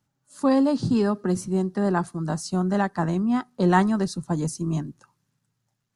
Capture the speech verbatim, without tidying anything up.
Fue elegido presidente de la fundación de la Academia el año de su fallecimiento.